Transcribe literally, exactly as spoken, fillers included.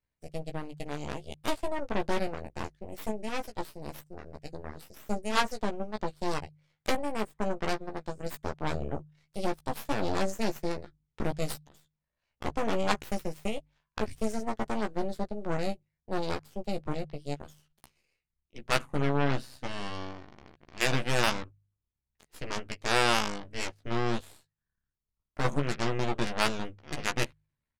την κοινωνική νοή. Έχει έναν πρωτόρυμα μετάξυν. Συνδυάζει το συναίσθημα με τη γνώση. Συνδυάζει το νου με το χέρι. Δεν είναι εύκολο πράγμα να το βρεις από αλλού. Και γι' αυτό σε αλλάζει εσένα πρωτίστως. Όταν αλλάξεις εσύ, αρχίζεις να καταλαβαίνεις ότι μπορεί να αλλάξουν και οι υπόλοιποι γύρω σου. Υπάρχουν όμως έργα σημαντικά διεθνώς που έχουν να κάνουν με το περιβάλλον. Δηλαδή,